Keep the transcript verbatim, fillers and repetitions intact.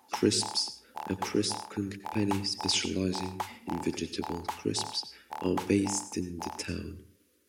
Crisps, a crisp company specializing in vegetable crisps, are based in the town.